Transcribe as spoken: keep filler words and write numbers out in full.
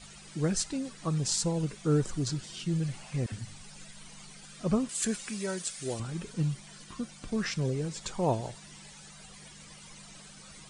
Resting on the solid earth was a human head, about fifty yards wide and proportionally as tall.